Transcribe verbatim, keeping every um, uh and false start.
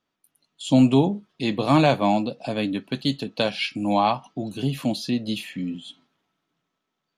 Son dos est brun lavande avec de petites taches noires ou gris foncé diffuses.